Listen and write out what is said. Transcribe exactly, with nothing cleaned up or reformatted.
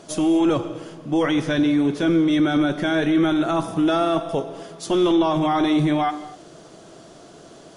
رسوله بعث ليتمم مكارم الأخلاق صلى الله عليه وعلى